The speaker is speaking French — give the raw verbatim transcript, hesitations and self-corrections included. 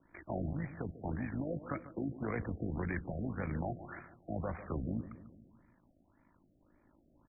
En mille sept cent dix-neuf, et qui aurait été volé par les Allemands en Varsovie